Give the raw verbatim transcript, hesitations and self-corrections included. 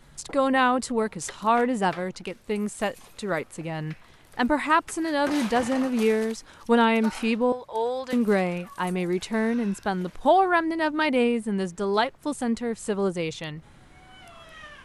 Go now to work as hard as ever to get things set to rights again. And perhaps in another dozen of years, when I am feeble, old, and gray, I may return and spend the poor remnant of my days in this delightful center of civilization.